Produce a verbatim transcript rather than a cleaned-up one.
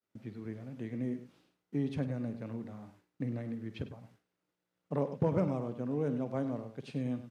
ပြည်သူတွေကလည်းဒီကနေ့အေးချမ်းချမ်းနဲ့ကျွန်တော်တို့ဒါနေနိုင်နေပြီဖြစ်ပါတယ်အဲ့တော့အပေါ်ဘက်မှာတော့ကျွန်တော်တို့ရဲ့မြောက်ပိုင်းမှာတော့ကချင်